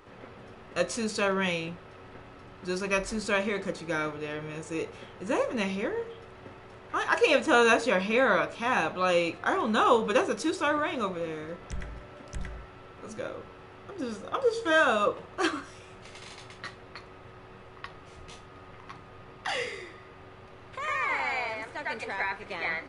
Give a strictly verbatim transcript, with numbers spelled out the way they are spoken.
a two-star ring. Just like a two-star haircut you got over there, man. Is, it, is that even a hair? I, I can't even tell if that's your hair or a cap. Like, I don't know, but that's a two-star ring over there. Let's go. I'm just, I'm just fed up. Hey, I'm stuck in traffic again.